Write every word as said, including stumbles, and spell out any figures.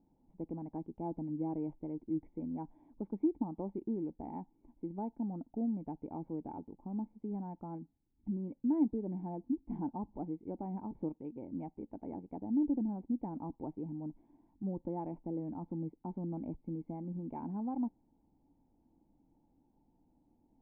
tekemään ne kaikki käytännön järjestelyt yksin. Ja koska siitä mä oon tosi ylpeä, siis vaikka mun kummitäti asui täällä Tukholmassa siihen aikaan, niin mä en pyytänyt häneltä mitään apua, siis jotain ihan absurdiakin miettiä tätä jälkikäteen. Mä en pyytänyt häneltä mitään apua siihen mun muuttojärjestelyyn, asumis, asunnon etsimiseen, mihinkään. Hän varmasti